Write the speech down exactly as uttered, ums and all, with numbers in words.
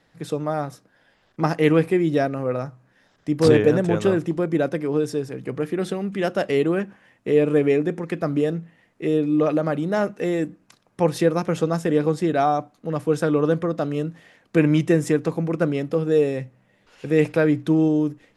que son más, más héroes que villanos, ¿verdad? Tipo, Sí, depende mucho del entiendo. tipo de pirata que vos desees ser. Yo prefiero ser un pirata héroe, eh, rebelde, porque también eh, lo- la marina, eh, por ciertas personas, sería considerada una fuerza del orden, pero también permiten ciertos comportamientos de, de esclavitud